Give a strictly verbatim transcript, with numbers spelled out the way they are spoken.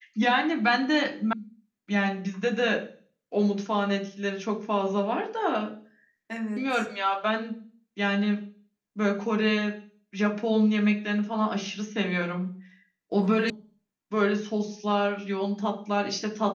Yani ben de yani bizde de o mutfağın etkileri çok fazla var da Evet. bilmiyorum ya ben yani böyle Kore, Japon yemeklerini falan aşırı seviyorum. O böyle böyle soslar, yoğun tatlar, işte